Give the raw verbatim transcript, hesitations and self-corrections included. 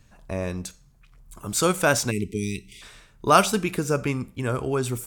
And I'm so fascinated by it, largely because I've been, you know, always